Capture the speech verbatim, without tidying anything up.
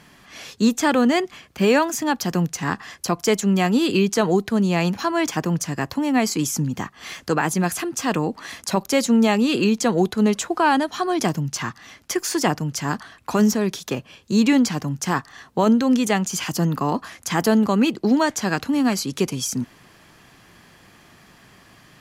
이 차로는 대형 승합 자동차, 적재 중량이 일 점 오 톤 이하인 화물 자동차가 통행할 수 있습니다. 또 마지막 삼 차로, 적재 중량이 일 점 오 톤을 초과하는 화물 자동차, 특수 자동차, 건설 기계, 이륜 자동차, 원동기 장치 자전거, 자전거 및 우마차가 통행할 수 있게 돼 있습니다.